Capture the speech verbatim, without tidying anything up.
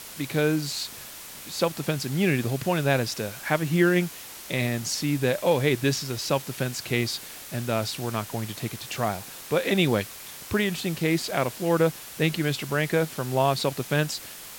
because self-defense immunity, the whole point of that is to have a hearing and see that, oh, hey, this is a self-defense case, and thus we're not going to take it to trial. But anyway, pretty interesting case out of Florida. Thank you, Mister Branca from Law of Self-Defense.